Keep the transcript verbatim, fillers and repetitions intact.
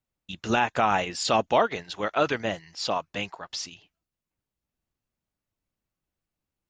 black eyes saw bargains where other men saw bankruptcy.